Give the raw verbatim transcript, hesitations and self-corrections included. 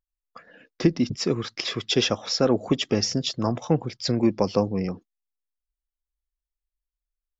Тэд эцсээ хүртэл шүчээ шавхсаар үхэж байсан ч номхон хүлцэнгүй болоогүй юм.